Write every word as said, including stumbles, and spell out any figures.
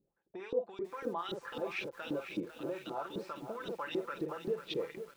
તેઓ કોઈ પણ માંસ ખાઈ શકતા નથી અને દારૂ સંપૂર્ણપણે પ્રતિબંધિત છે.